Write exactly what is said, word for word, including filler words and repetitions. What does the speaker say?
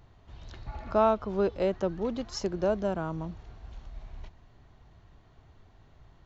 как вы это будет всегда дорама